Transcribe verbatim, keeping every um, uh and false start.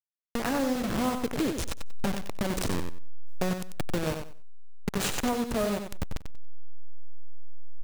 an hour and a half at least, and to uh, the strong point.